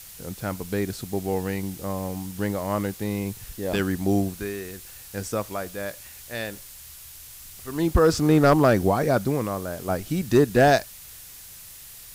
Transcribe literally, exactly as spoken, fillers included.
in Tampa Bay, the Super Bowl ring, um, Ring of Honor thing. Yeah. They removed it and stuff like that. And for me personally, I'm like, why y'all doing all that? Like, he did that